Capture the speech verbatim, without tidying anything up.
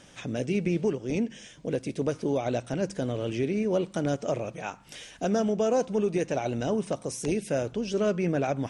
حمادي ببلغين والتي تبث على قناة كنار الجيري والقناة الرابعة. أما مباراة مولودية العلمة وفاق الصيف فتجرى بملعب